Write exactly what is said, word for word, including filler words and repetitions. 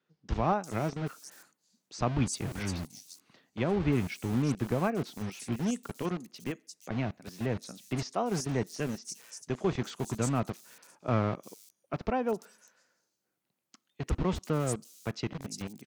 два разных события в жизни. Я уверен, что уметь договариваться нужно с людьми, которые тебе, понятно, разделяют ценности. Перестал разделять ценности, да пофиг, сколько донатов э, отправил, это просто потерянные деньги.